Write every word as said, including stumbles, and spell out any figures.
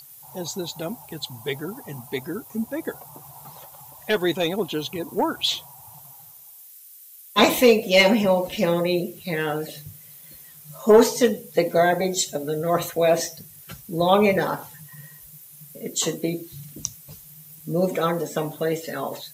as this dump gets bigger and bigger and bigger. Everything will just get worse. I think Yamhill County has hosted the garbage of the Northwest long enough. It should be moved on to someplace else.